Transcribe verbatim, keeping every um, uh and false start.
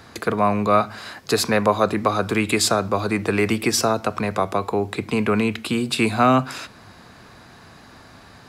करवाऊंगा, जिसने बहुत ही बहादुरी के साथ, बहुत ही दलेरी के साथ अपने पापा को किडनी डोनेट की। जी हाँ,